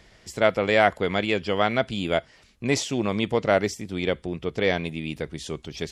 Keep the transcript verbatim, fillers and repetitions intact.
Registrata alle acque Maria Giovanna Piva, nessuno mi potrà restituire appunto tre anni di vita qui sotto c'è